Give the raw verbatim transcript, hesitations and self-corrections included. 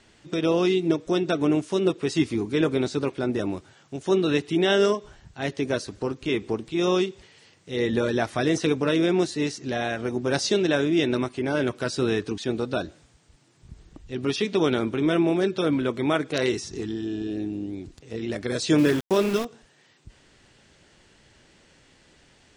Pero hoy no cuenta con un fondo específico, que es lo que nosotros planteamos. Un fondo destinado a este caso. ¿Por qué? Porque hoy eh, lo, la falencia que por ahí vemos es la recuperación de la vivienda, más que nada en los casos de destrucción total. El proyecto, bueno, en primer momento lo que marca es el, el, la creación del fondo.